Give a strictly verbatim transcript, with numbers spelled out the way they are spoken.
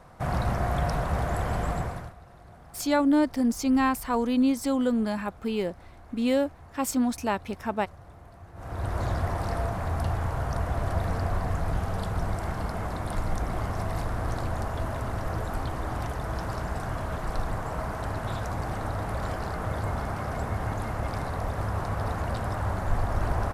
खाथियावनो धोनसिंआ सावरिनि जौ लोंनो हाबफैयो। बियो खासिमस्ला फेखाबाय।